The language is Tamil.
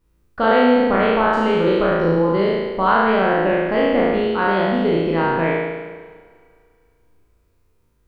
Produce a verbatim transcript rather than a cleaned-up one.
கலைஞரின் படைப்பாற்றலை வெளிப்படுத்தும் போது பார்வையாளர்கள் கைத்தட்டி அதை அங்கீகரிக்கிறார்கள்.